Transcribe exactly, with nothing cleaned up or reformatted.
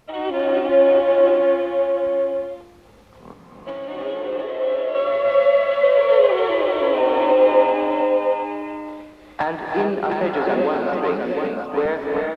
And in arpeggios and one string, where